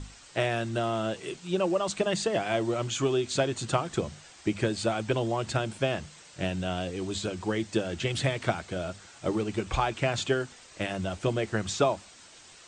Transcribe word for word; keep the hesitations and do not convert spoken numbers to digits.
And, uh, you know, what else can I say? I, I'm just really excited to talk to him because I've been a longtime fan. And uh, it was a great uh, James Hancock, uh, a really good podcaster and uh, filmmaker himself.